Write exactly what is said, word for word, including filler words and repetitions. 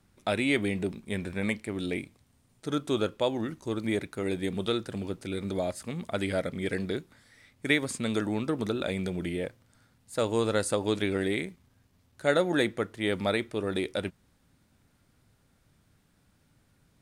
அறிய வேண்டும் என்று நினைக்கவில்லை. திருத்தூதர் பவுல் கொரிந்தியருக்கு எழுதிய முதல் திருமுகத்திலிருந்து வாசகம், அதிகாரம் இரண்டு, இறைவசனங்கள் ஒன்று முதல் ஐந்து முடிய. சகோதர சகோதரிகளே, கடவுளை பற்றிய மறைப்பொருளை அறி